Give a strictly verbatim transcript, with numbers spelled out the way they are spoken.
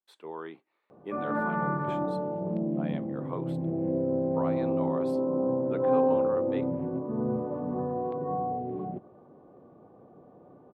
story in their final wishes. I am your host, Brian Norris, the co-owner of Bacon.